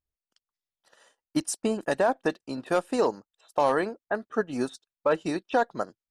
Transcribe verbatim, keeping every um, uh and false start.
It's being adapted into a film, starring and produced by Hugh Jackman.